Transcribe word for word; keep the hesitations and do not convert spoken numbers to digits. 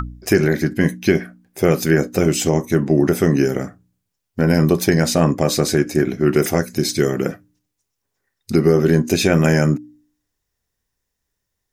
Tillräckligt mycket för att veta hur saker borde fungera, men ändå tvingas anpassa sig till hur det faktiskt gör det. Du behöver inte känna igen